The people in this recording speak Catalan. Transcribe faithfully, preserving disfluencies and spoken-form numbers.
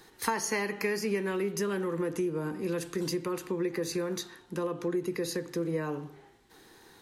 Fa cerques i analitza la normativa i les principals publicacions de la política sectorial.